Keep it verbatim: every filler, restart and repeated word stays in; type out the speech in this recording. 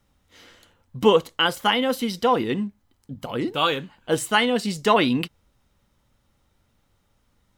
But as Thanos is dying... Dying? Dying. As Thanos is dying...